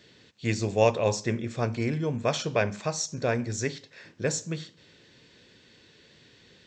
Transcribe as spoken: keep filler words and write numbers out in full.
Jesu Wort aus dem Evangelium: Wasche beim Fasten dein Gesicht, lässt mich